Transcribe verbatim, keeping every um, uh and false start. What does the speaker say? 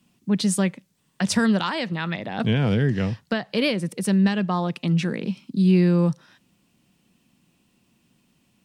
which is like a term that I have now made up. Yeah, there you go. But it is. It's, it's a metabolic injury. You